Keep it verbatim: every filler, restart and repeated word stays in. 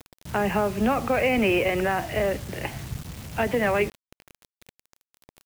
I have not got any in that, uh, I don't know, like